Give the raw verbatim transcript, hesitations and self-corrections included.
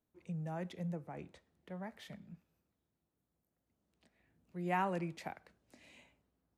a nudge in the right direction. Reality check.